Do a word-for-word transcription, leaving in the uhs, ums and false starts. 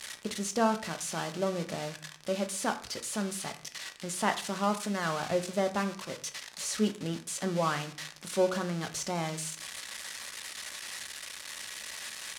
It was dark outside long ago. They had supped at sunset and sat for half an hour over their banquet of sweetmeats and wine before coming upstairs.